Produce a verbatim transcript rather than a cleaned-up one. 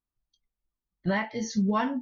That is one